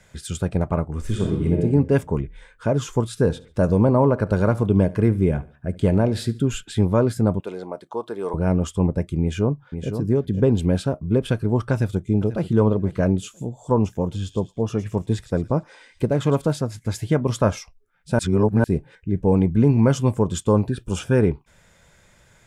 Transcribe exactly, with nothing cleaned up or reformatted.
σωστά και να παρακολουθείς ό,τι γίνεται, γίνεται εύκολη. Χάρη στους φορτιστές. Τα δεδομένα όλα καταγράφονται με ακρίβεια και η ανάλυση τους συμβάλλει στην αποτελεσματικότερη οργάνωση των μετακινήσεων. Έτσι, διότι μπαίνεις μέσα, βλέπεις ακριβώς κάθε αυτοκίνητο, τα χιλιόμετρα που έχει κάνει, τους χρόνους φόρτισης, το πόσο έχει φορτίσει κτλ. Και τα έχεις όλα αυτά στα, τα στοιχεία μπροστά σου. Σαν λοιπόν, η Blink μέσω των φορτιστών της προσφέρει